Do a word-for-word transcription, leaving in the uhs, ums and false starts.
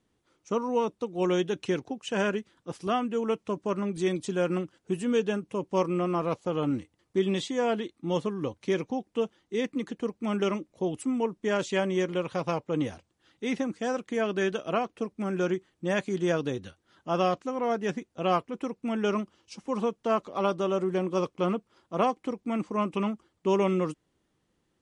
Şol wagtda Goloýda Kerkuk şäheri Islam döwlet toparynyň jeňçileriniň hüjüm eden toparynyň araslandy. Bilinişi ýaly Mosulda, Kerkukda etniki türkmenleriň kowçum bolup ýaşaýan ýerleri hasaplanýar. Eýsem häzirki ýagdaýda Irak türkmenleri näkili ýagdaýda. Azatlyk radiosi Irakly türkmenleriň şu fursatdaky aladalary bilen gyzyklanyp Irak türkmen frontunyň dolanýar